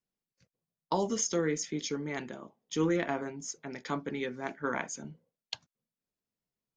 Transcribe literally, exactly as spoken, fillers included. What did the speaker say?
All the stories feature Mandel, Julia Evans, and the company Event Horizon.